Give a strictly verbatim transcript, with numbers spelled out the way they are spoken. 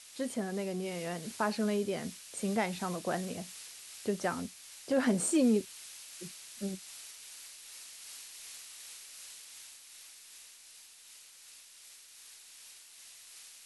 之前的那个女演员发生了一点情感上的关联，就讲就很细腻。嗯